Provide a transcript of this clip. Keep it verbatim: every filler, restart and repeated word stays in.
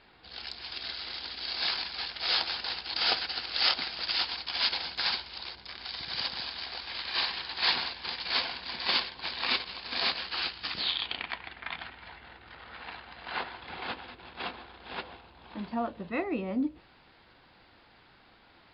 Until at the very end,